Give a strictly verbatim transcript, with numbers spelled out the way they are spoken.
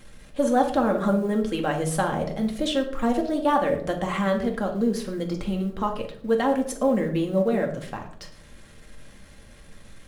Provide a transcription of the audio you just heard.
His left arm hung limply by his side, and Fisher privately gathered that the hand had got loose from the detaining pocket, without its owner being aware of the fact.